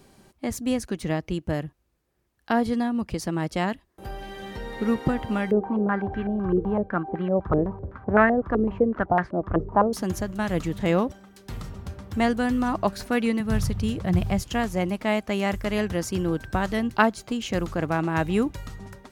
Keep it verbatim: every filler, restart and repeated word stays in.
SBS Gujarati પર આજના મુખ્ય સમાચાર. રૂપર્ટ મર્ડોકની માલિકીની મીડિયા કંપનીઓ પર રોયલ કમિશન તપાસનો પ્રસ્તાવ સંસદમાં રજૂ થયો. મેલબર્નમાં ઓક્સફર્ડ યુનિવર્સિટી અને એસ્ટ્રાઝેનેકાએ તૈયાર કરેલ રસીનું ઉત્પાદન આજથી શરૂ કરવામાં આવ્યું.